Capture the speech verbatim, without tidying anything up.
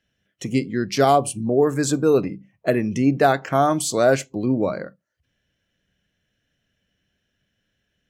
to get your jobs more visibility at Indeed.com slash Blue Wire.